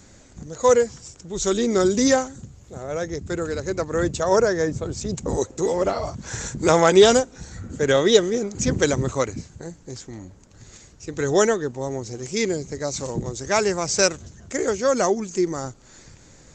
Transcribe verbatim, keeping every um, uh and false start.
Los mejores, se puso lindo el día. La verdad que espero que la gente aproveche ahora que hay solcito, porque estuvo brava la mañana. Pero bien, bien, siempre las mejores, ¿eh? Es un, siempre es bueno que podamos elegir, en este caso concejales. Va a ser, creo yo, la última